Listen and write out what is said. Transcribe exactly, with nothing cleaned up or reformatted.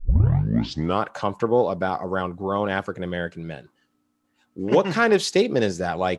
was not comfortable about around grown African-American men. What kind of statement is that? Like,